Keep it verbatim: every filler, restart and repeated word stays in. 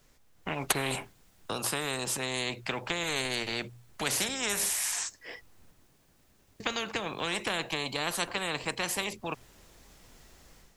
Ok, entonces eh, creo que, pues sí, es... Bueno, ahorita, ahorita que ya saquen el G T A seis.